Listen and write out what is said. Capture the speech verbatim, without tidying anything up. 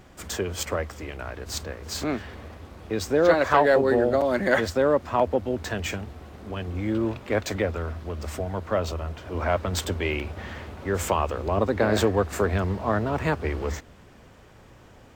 to strike the United States. Mm. Is there a palpable, where you're going here. Is there a palpable tension when you get together with the former president, who happens to be your father? A lot of the guys yeah. who work for him are not happy with